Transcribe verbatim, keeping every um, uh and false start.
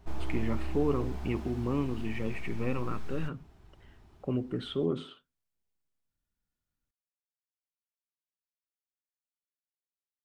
os que já foram humanos e já estiveram na Terra, como pessoas,